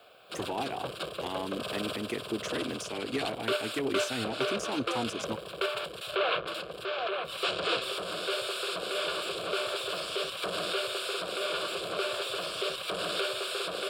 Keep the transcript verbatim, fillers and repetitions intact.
provider um, and, and get good treatment. So yeah, I, I get what you're saying. I think sometimes it's not.